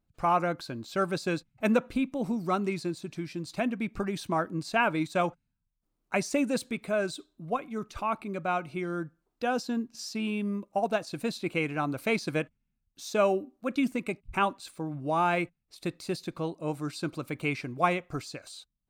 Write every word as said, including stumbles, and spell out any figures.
products and services. And the people who run these institutions tend to be pretty smart and savvy. So I say this because what you're talking about here doesn't seem all that sophisticated on the face of it. So what do you think accounts for why statistical oversimplification, why it persists?